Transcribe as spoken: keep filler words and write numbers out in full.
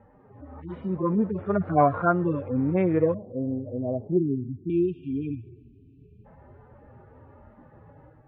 Hay cinco mil personas trabajando en negro en, en la basura de los residuos y bueno,